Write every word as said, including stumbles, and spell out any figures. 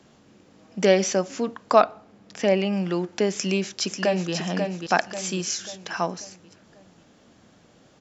there is a food court selling Lotus Leaf Chicken behind Patsy's house